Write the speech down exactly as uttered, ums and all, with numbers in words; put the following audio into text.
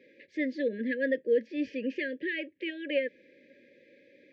甚至我们台湾的国际形象太丢脸。